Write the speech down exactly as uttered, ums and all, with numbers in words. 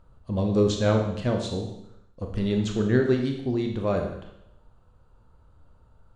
Among those now in council, opinions were nearly equally divided.